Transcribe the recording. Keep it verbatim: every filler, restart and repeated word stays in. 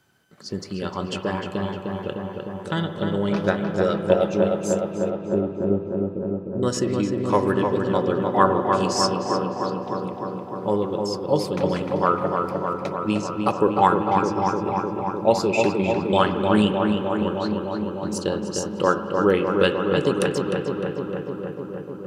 since he's a hunchback, but kind of annoying that the ball joints, unless if you covered it with another armor piece. Although it's also annoying part, these upper arm pieces also should be lime green instead of dark gray, but I think that's it.